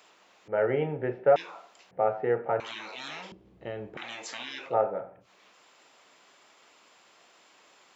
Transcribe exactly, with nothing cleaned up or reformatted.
Marine Vista, Pasir Panjang and Peninsula Plaza.